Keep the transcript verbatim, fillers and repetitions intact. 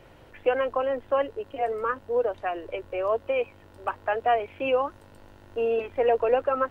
reaccionan con el sol y quedan más duros, o sea, el, el pegote es bastante adhesivo y se lo coloca más